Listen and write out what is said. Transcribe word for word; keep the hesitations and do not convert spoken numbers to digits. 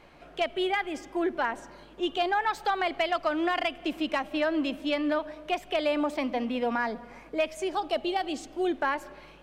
que pida disculpas y que no nos tome el pelo con una rectificación diciendo que es que le hemos entendido mal. Le exijo que pida disculpas